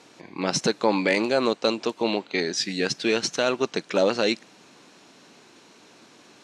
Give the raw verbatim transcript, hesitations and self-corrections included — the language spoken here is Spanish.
más te convenga, no tanto como que si ya estudiaste algo te clavas ahí